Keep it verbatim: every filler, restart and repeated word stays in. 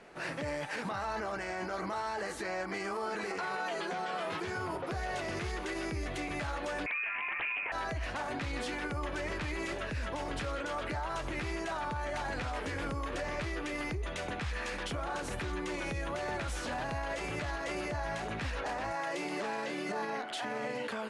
Eh, ma non è normale se mi urli I love you baby, ti amo e I need you baby, un giorno capirai I love you baby, trust me when I say yeah, yeah, yeah, yeah, yeah. Cerca